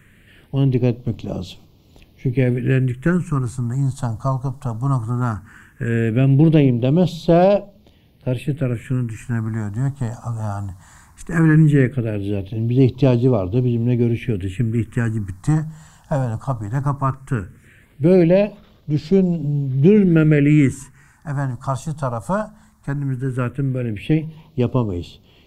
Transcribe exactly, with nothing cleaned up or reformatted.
Ona dikkat etmek lazım. Çünkü evlendikten sonrasında insan kalkıp da bu noktada e, ben buradayım demezse karşı taraf şunu düşünebiliyor. Diyor ki yani işte evleninceye kadar zaten bize ihtiyacı vardı. Bizimle görüşüyordu. Şimdi ihtiyacı bitti. Evet, kapıyı da kapattı. Böyle düşündürmemeliyiz. Efendim karşı tarafı, kendimizde zaten böyle bir şey yapamayız.